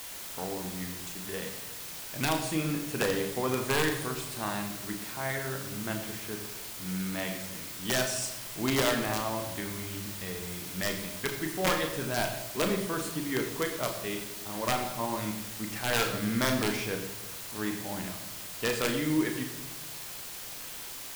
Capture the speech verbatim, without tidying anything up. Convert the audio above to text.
for you today. Announcing today, for the very first time, Retire Mentorship Magazine. Yes, we are now doing a magazine. But before I get to that, let me first give you a quick update on what I'm calling Retire Membership three point oh. Okay, so you, if you